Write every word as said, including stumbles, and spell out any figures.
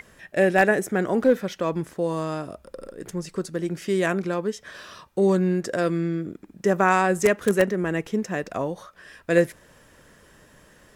Äh, leider ist mein Onkel verstorben vor, jetzt muss ich kurz überlegen, vier Jahren, glaube ich. Und ähm, der war sehr präsent in meiner Kindheit auch, weil er